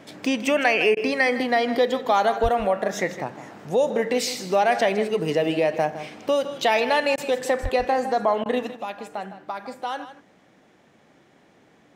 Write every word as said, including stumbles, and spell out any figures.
कि जो अठारह सौ निन्यानवे का जो काराकोरम वाटर सेट था वो ब्रिटिश द्वारा चाइनीज़ को भेजा भी गया था। तो चाइना ने इसको एक्सेप्ट किया था as the boundary with Pakistan. Pakistan